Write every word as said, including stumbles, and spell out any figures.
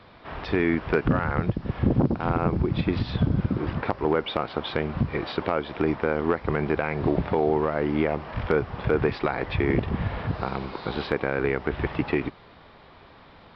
to the ground, uh, which is a couple of websites I've seen. It's supposedly the recommended angle for a uh, for for this latitude. Um, as I said earlier, with fifty-two.